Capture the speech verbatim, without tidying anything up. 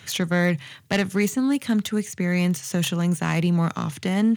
extrovert, but have recently come to experience social anxiety more often.